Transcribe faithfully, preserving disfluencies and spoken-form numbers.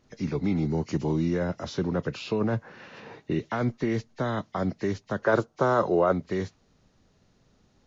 y lo mínimo que podía hacer una persona eh, ante esta ante esta carta o ante esta